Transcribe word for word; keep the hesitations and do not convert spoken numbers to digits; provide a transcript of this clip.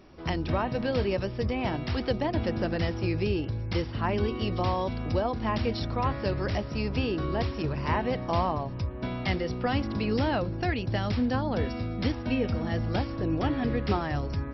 and drivability of a sedan with the benefits of an S U V. This highly evolved, well-packaged crossover S U V lets you have it all and is priced below thirty thousand dollars. This vehicle has less than one hundred miles.